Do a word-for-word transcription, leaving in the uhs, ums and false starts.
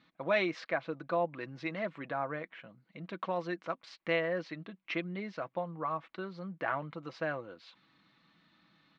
Away scattered the goblins in every direction, into closets upstairs, into chimneys, up on rafters, and down to the cellars.